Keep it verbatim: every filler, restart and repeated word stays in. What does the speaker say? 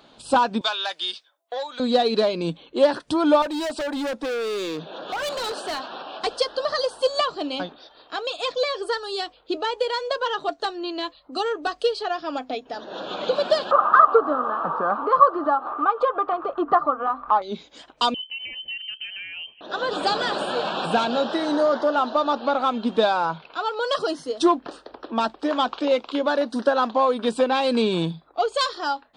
शादी बाल लगी ओलू याई रहनी एक टू लड़िए सड़िए थे ओए नौसा अच्छा तुम खाली सिल्ला खने আমি একলা এক জানুইয়া হিবাইতে রান্দা বাড়া করতাম নি না গরুর বাকি সারা খামাটাইতাম তুমি তো একটু আতো দাও না আচ্ছা দেখো কি যাও মাইনচর বেটাইতে ইতা কররা আই আমার জানা আছে জানোতেই নো তো লাম্পা মাতবার কাম কিতা আমার মনে হইছে চুপ মারতে মারতে একেবারে তুতা লাম্পা হই গেছে না এনি ওসা খাও